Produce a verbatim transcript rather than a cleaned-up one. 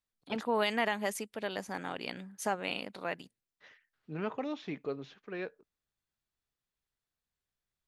El jugo de naranja sí, pero la zanahoria no. Sabe rarito. No me acuerdo si cuando se por allá,